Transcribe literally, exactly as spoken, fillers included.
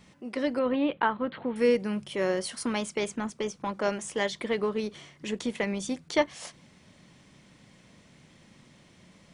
Grégory a retrouvé donc euh, sur son MySpace, myspace point com slash Grégory, je kiffe la musique.